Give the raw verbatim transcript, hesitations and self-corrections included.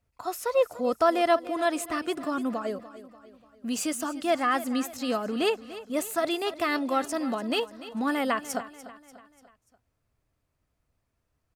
कसरी खोतलेर पुनर्स्थापित गर्नुभयो? विशेषज्ञ राजमिस्त्रीहरूले यसरी नै काम गर्छन् भन्ने मलाई लाग्छ।